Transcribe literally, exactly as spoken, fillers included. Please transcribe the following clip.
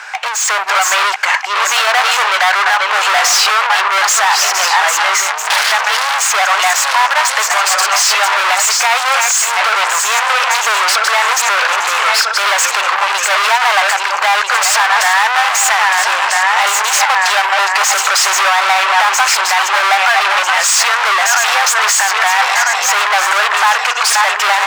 en Centroamérica pudiera generar una población diversa en el país. También iniciaron las obras de construcción de las calles cinco de noviembre y de los planes de renderos, de las que comunicarían a la capital con Santa Ana y San Miguel, al mismo tiempo que se procedió a la etapa final de la pavimentación de las vías de Santa Ana. Se inauguró el Parque Cuscatlán